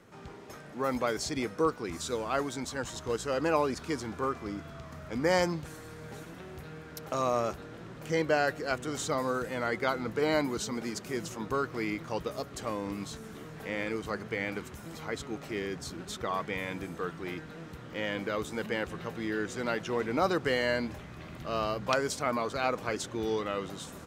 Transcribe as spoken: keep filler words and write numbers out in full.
run by the city of Berkeley. So I was in San Francisco, so I met all these kids in Berkeley, and then uh, came back after the summer, and I got in a band with some of these kids from Berkeley called the Uptones, and it was like a band of high school kids, a ska band in Berkeley, and I was in that band for a couple of years. Then I joined another band. Uh, by this time I was out of high school, and I was just